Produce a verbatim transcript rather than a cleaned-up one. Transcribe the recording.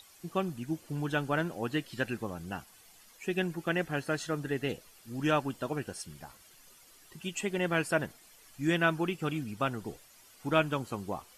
링컨 미국 국무장관은 어제 기자들과 만나 최근 북한의 발사 실험들에 대해 우려하고 있다고 밝혔습니다. 특히 최근의 발사는 유엔 안보리 결의 위반으로 불안정성과